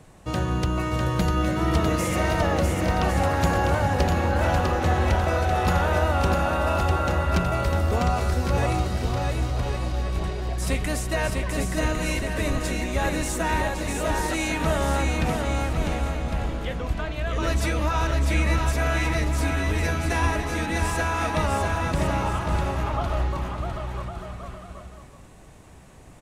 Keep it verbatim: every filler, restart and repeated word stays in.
Take a step, take a step, lead up into the other side. You don't see run. Let your heart beat and turn into the rhythm that you desire.